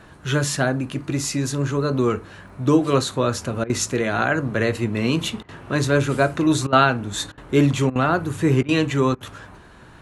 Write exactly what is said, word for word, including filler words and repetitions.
já sabe que precisa um jogador. Douglas Costa vai estrear brevemente, mas vai jogar pelos lados. Ele de um lado, Ferreirinha de outro.